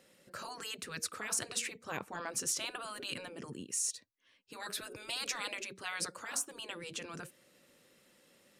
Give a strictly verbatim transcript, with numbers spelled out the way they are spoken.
co-lead to its cross-industry platform on sustainability in the Middle East. He works with major energy players across the MENA region with a